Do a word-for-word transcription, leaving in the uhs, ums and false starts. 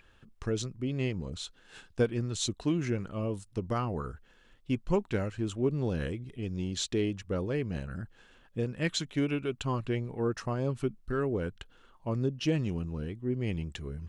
present be nameless, that in the seclusion of the bower he poked out his wooden leg in the stage ballet manner, and executed a taunting or a triumphant pirouette on the genuine leg remaining to him.